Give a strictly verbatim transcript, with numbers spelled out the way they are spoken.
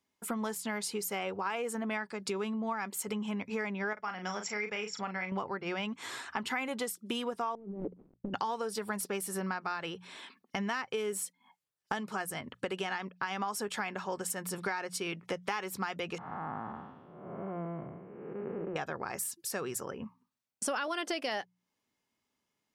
from listeners who say, why isn't America doing more? I'm sitting here in Europe on a military base wondering what we're doing. I'm trying to just be with all, all those different spaces in my body. And that is unpleasant. But again, I'm, I am also trying to hold a sense of gratitude that that is my biggest otherwise so easily. So I want to take a